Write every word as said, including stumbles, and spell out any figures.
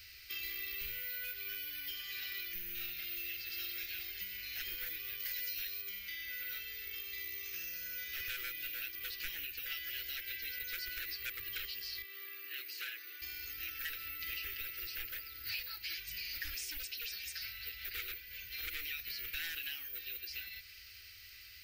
Okay, look, I'm going to be in the office in about an hour. We'll deal with this then.